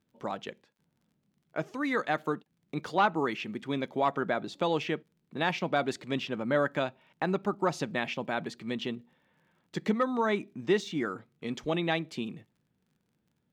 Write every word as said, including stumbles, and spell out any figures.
project, a three-year effort in collaboration between the Cooperative Baptist Fellowship, the National Baptist Convention of America, and the Progressive National Baptist Convention to commemorate this year, in twenty nineteen,